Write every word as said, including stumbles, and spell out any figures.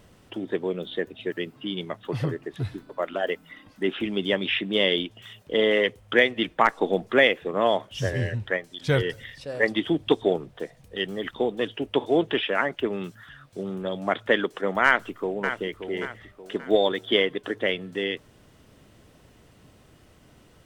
tu se voi non siete fiorentini, ma forse avete sentito parlare dei film di Amici miei, eh, prendi il pacco completo, no? Cioè, sì, prendi, certo. le, certo. prendi tutto Conte, e nel, nel tutto Conte c'è anche un, un, un martello pneumatico, uno un che, che, che vuole, chiede, pretende